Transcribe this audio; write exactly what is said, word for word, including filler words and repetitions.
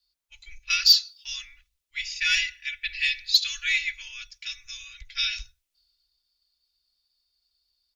O gwmpas hon, weithiau erbyn hyn stori ei fod ganddo yn cael.